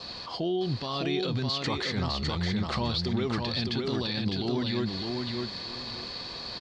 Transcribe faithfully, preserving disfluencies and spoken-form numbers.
Whole body Whole of instruction body on them when you cross the river to enter the land the Lord your